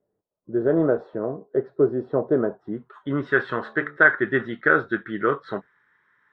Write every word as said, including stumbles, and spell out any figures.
Des animations, expositions thématiques, initiations, spectacles et dédicaces de pilotes sont